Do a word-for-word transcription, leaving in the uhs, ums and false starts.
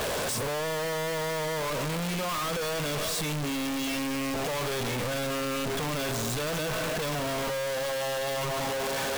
إسرائيل على نفسه من قبل أن تنزل التوراة